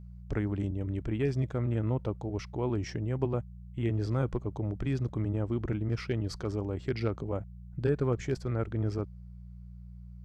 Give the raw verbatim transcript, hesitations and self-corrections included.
проявлением неприязни ко мне, но такого шквала еще не было, и я не знаю, по какому признаку меня выбрали мишенью», — сказала Ахеджакова. «Да это в общественной организации